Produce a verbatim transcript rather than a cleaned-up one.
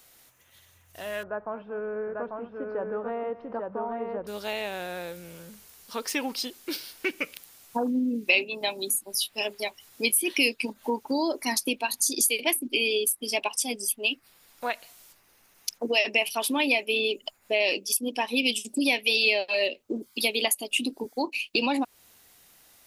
Euh, bah, quand je bah, quand j'étais petite, j'adorais Peter Pan et j'adorais euh, Rox et Rookie. Ah oui, bah oui, non, mais ils sont super bien. Mais tu sais que pour Coco, quand j'étais partie, je sais pas si c'était, c'était déjà parti à Disney. Ouais. Ouais, ben franchement, il y avait ben, Disney Paris, mais du coup, il y avait, euh, il y avait la statue de Coco. Et moi, je